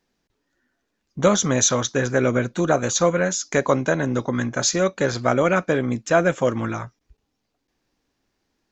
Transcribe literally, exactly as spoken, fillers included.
Dos mesos des de l'obertura de sobres que contenen documentació que es valora per mitjà de fórmula.